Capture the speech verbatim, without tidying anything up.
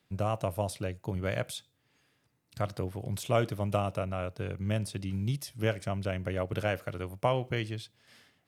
data vastleggen, kom je bij apps. Gaat het over ontsluiten van data naar de mensen die niet werkzaam zijn bij jouw bedrijf, gaat het over Power Pages.